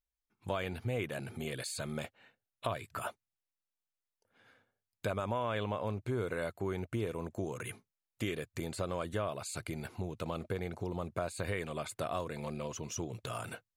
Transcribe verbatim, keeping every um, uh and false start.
Vain meidän mielessämme aika. Tämä maailma on pyöreä kuin pierun kuori. Tiedettiin sanoa Jaalassakin muutaman peninkulman päässä Heinolasta auringonnousun suuntaan.